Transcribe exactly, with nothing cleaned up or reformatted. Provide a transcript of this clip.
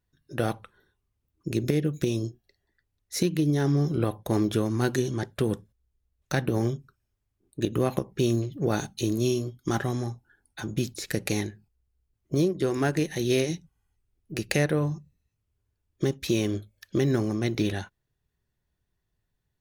dok gibedo piny ci ginyamo lok kom jo magi matut ka dong gidwoko piny wa i nying maromo abic keken. Nying jo magi aye giketo me pyem me nongo me dila.